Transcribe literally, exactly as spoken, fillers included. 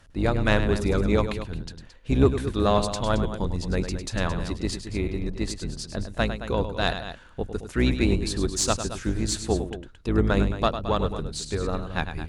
The young man was the only occupant. He looked for the last time upon his native town as it disappeared in the distance, and thanked God that, of the three beings who had suffered through his fault, there remained but one of them still unhappy.